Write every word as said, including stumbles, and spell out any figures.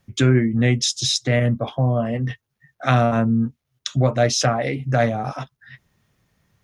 do needs to stand behind um, what they say they are.